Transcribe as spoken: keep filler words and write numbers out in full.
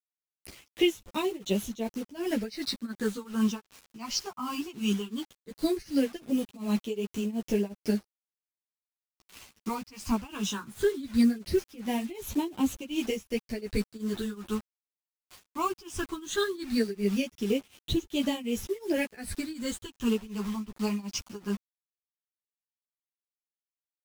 Kız ayrıca sıcaklıklarla başa çıkmakta zorlanacak yaşlı aile üyelerini ve komşuları da unutmamak gerektiğini hatırlattı. Reuters haber ajansı Libya'nın Türkiye'den resmen askeri destek talep ettiğini duyurdu. Reuters'a konuşan Libyalı bir yetkili, Türkiye'den resmi olarak askeri destek talebinde bulunduklarını açıkladı.